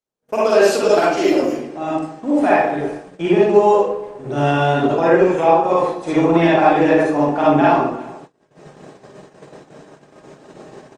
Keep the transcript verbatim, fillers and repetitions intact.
from the rest of the country. Um, no fact, even though the, the political clock of Shiromani Akali Dal has come down,